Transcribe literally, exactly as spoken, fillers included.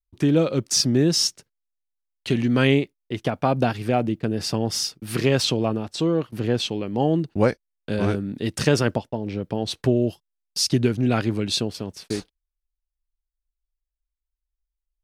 côté-là optimiste que l'humain est capable d'arriver à des connaissances vraies sur la nature, vraies sur le monde, ouais, euh, ouais. est très importante, je pense, pour ce qui est devenu la révolution scientifique.